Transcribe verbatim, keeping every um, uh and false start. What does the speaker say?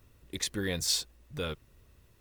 experience the